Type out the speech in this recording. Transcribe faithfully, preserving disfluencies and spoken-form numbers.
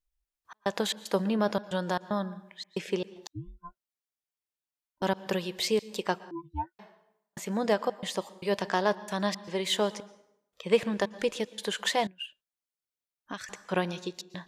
αλλά τόσο στο μνήμα των ζωντανών, στη φυλακή. Τώρα που τρογυψίρα και η κακομοιά, θα θυμούνται ακόμη στο χωριό τα καλά του Θανάση Βρυσότη και δείχνουν τα σπίτια τους στους ξένους. Αχ, τι χρόνια κι εκείνα.